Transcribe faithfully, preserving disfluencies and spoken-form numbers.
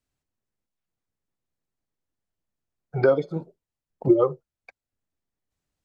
In der Richtung? Ja.